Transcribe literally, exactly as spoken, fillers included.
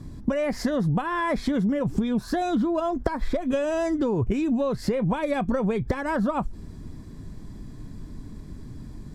Preços baixos, meu filho. São João tá chegando e você vai aproveitar as ofertas.